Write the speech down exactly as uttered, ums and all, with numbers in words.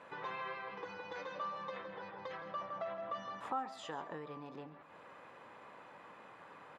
Farsça öğrenelim.